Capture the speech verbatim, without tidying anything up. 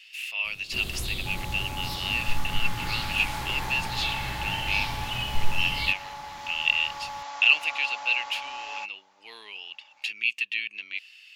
far the toughest thing I've ever done in my life, and I promise you my business is going to be more than it's ever going to it. I don't think there's a better tool in the world to meet the dude in the mirror.